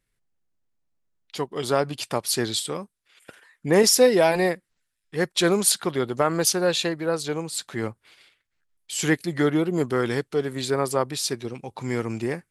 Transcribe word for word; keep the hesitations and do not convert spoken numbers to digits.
Çok özel bir kitap serisi o. Neyse yani hep canım sıkılıyordu. Ben mesela şey biraz canımı sıkıyor. Sürekli görüyorum ya böyle hep böyle vicdan azabı hissediyorum okumuyorum diye.